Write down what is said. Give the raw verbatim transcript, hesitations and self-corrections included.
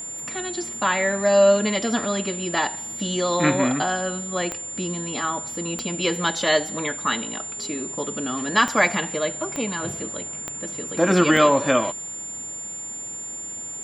kind of just fire road, and it doesn't really give you that feel mm-hmm. of like being in the Alps and U T M B as much as when you're climbing up to Col de Bonhomme, and that's where I kind of feel like, okay, now this feels like this feels like that U T M B. Is a real hill.